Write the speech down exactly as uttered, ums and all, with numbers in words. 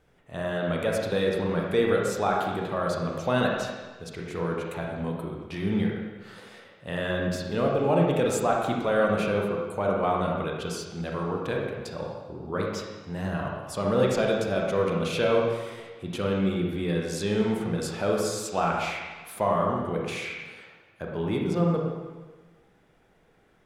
And my guest today is one of my favorite slack key guitarists on the planet, Mister George Kahumoku Junior And, you know, I've been wanting to get a slack key player on the show for quite a while now, but it just never worked out until right now. So I'm really excited to have George on the show. He joined me via Zoom from his house slash farm, which I believe is on the